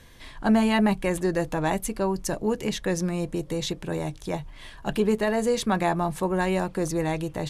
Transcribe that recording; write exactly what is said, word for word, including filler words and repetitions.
amellyel megkezdődött a Vácika utca út- és közműépítési projektje. A kivitelezés magában foglalja a közvilágítás